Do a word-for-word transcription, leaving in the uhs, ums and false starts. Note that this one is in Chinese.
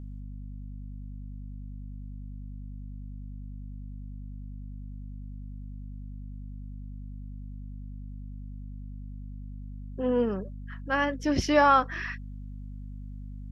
嗯，那就需要